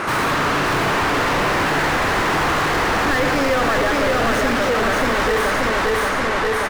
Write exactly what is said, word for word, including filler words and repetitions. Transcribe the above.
太平洋まで上がります。